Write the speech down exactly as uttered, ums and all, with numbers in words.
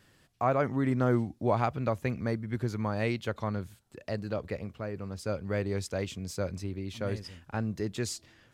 I don't really know what happened. I think maybe because of my age, I kind of ended up getting played on a certain radio station, certain T V shows. Amazing. And it just,